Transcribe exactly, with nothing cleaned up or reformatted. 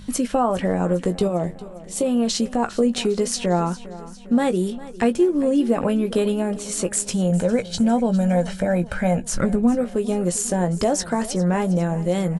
Nancy followed her out of the door, saying as she thoughtfully chewed a straw, "Muddy, I do believe that when you're getting on to sixteen, the rich nobleman or the fairy prince or the wonderful youngest son does cross your mind now and then.